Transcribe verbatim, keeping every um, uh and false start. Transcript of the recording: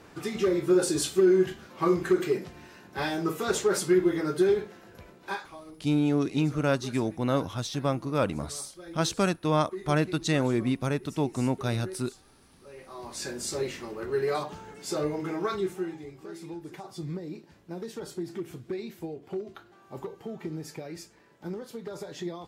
D J versus food, home cooking. And the first recipe we're going to do at home. 金融インフラ事業を行うハッシュバンクがあります。ハッシュパレットはパレットチェーンおよびパレットトークンの開発。They are sensational, they really are. So I'm going to run you through the first of all the cuts of meat. Now this recipe is good for beef or pork. I've got pork in this case, and the recipe does actually ask.